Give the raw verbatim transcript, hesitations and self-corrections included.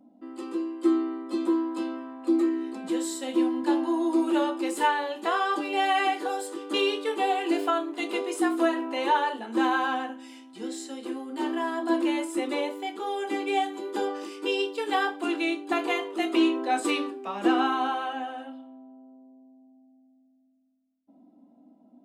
Yo soy un canguro que salta muy lejos y un elefante que pisa fuerte al andar. Yo soy una rama que se mece con el viento y una pulguita que te pica sin parar.